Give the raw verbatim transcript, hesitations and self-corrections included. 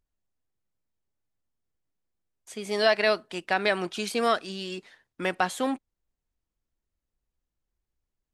Sí, sin duda creo que cambia muchísimo y me pasó un